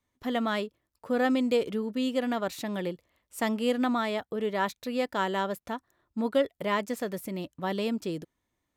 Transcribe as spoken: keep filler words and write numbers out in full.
ഫലമായി ഖുറമിന്റെ രൂപീകരണവർഷങ്ങളിൽ സങ്കീർണ്ണമായ ഒരു രാഷ്ട്രീയ കാലാവസ്ഥ മുഗൾ രാജസദസ്സിനെ വലയം ചെയ്തു.